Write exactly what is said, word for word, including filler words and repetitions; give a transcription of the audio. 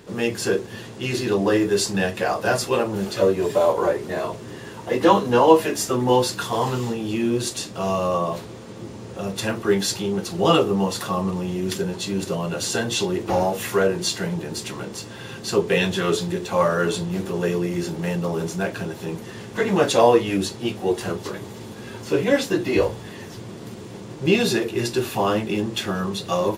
makes it easy to lay this neck out. That's what I'm going to tell you about right now. I don't know if it's the most commonly used uh, uh, tempering scheme. It's one of the most commonly used, and it's used on essentially all fretted stringed instruments. So banjos and guitars and ukuleles and mandolins and that kind of thing pretty much all use equal tempering. So here's the deal. Music is defined in terms of